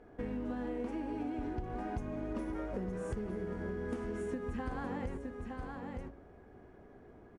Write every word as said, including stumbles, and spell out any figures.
ไหมเป็นสิ่งสุดท้ายสุดท้าย